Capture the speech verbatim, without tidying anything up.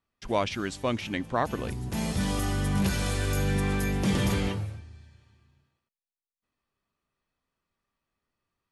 dishwasher is functioning properly.